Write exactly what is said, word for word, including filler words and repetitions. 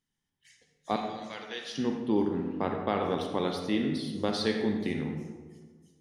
El bombardeig nocturn per part dels palestins va ser continu.